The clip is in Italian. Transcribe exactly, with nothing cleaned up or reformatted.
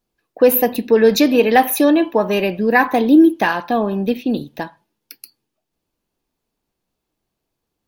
Questa tipologia di relazione può avere durata limitata o indefinita.